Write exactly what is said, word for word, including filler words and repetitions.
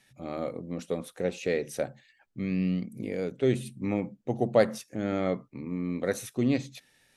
что он сокращается. То есть покупать российскую нефть.